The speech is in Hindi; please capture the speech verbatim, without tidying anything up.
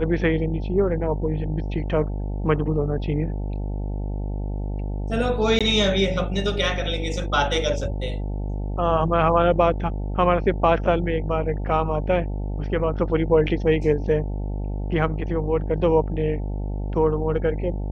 भी सही रहनी चाहिए और है ना अपोजिशन भी ठीक ठाक मजबूत होना चाहिए। चलो कोई नहीं, अभी अपने तो क्या कर लेंगे, सिर्फ बातें कर सकते हैं। हाँ, हमारा हमारा बात था, हमारा सिर्फ पाँच साल में एक बार एक काम आता है, उसके बाद तो पूरी पॉलिटिक्स वही खेलते हैं कि हम किसी को वोट कर दो, वो अपने तोड़ मोड़ करके